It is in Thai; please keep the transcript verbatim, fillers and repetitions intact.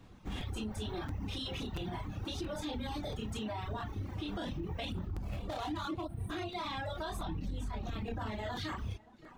จริงๆอ่ะพี่ผิดเองแหละพี่คิดว่าใช้ไม่ได้แต่จริงๆแล้วว่าพี่เปิดไม่เป็นแต่ว่าน้องผมให้แล้วแล้วก็สอนพี่ใช้งานเรียบร้อยแล้วล่ะค่ะ